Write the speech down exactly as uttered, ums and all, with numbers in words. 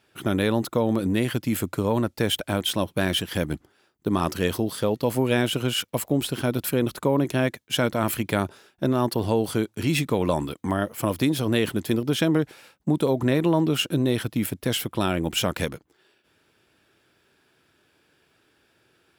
naar Nederland komen een negatieve coronatestuitslag bij zich hebben. De maatregel geldt al voor reizigers afkomstig uit het Verenigd Koninkrijk, Zuid-Afrika en een aantal hoge risicolanden. Maar vanaf dinsdag negenentwintig december moeten ook Nederlanders een negatieve testverklaring op zak hebben.